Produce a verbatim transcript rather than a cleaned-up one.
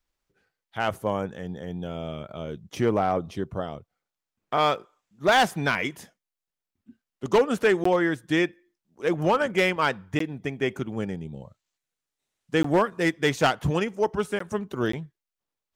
have fun and and uh, uh, cheer loud and cheer proud. Uh, last night, the Golden State Warriors did they won a game I didn't think they could win anymore. They weren't. They they shot twenty-four percent from three.